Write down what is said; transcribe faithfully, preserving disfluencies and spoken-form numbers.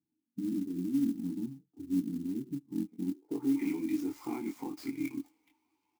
Wir überlegen aber, eine erneute Vorschlag zur Regelung dieser Frage vorzulegen.